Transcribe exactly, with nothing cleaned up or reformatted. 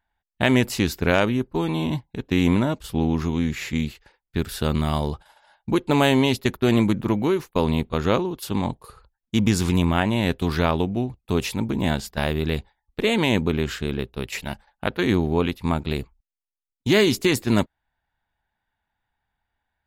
А медсестра в Японии — это именно обслуживающий персонал. Будь на моем месте кто-нибудь другой, вполне пожаловаться мог. И без внимания эту жалобу точно бы не оставили. Премии бы лишили точно, а то и уволить могли. Я, естественно,